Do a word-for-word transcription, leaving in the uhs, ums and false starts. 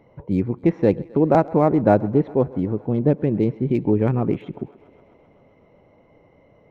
que segue toda a atualidade desportiva com independência e rigor jornalístico.